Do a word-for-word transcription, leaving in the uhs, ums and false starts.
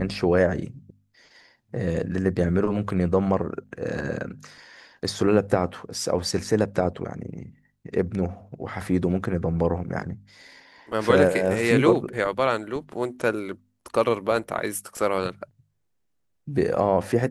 كانش واعي آه، للي بيعمله، ممكن يدمر آه، السلالة بتاعته الس- أو السلسلة بتاعته يعني، ابنه وحفيده ممكن يدمرهم يعني. ما بقولك هي ففي لوب، برضه هي عبارة عن لوب، وانت اللي بتقرر بقى انت عايز تكسرها ولا لا. ب- اه في